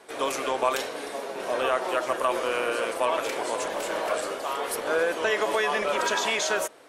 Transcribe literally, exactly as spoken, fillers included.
Dążył do obali, ale jak, jak naprawdę walka się potoczy. E, te jego pojedynki wcześniejsze